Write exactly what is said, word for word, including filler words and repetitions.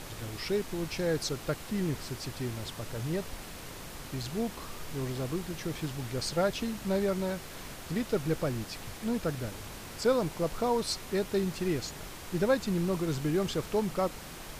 для ушей получается. Тактильных соцсетей у нас пока нет. Facebook, я уже забыл для чего. Facebook для срачей, наверное. Twitter для политики, ну и так далее. В целом, Clubhouse это интересно. И давайте немного разберемся в том, как